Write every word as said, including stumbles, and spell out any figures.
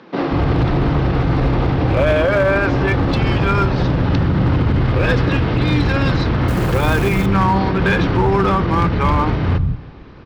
Plastic Jesus, plastic Jesus, riding on the dashboard of my car.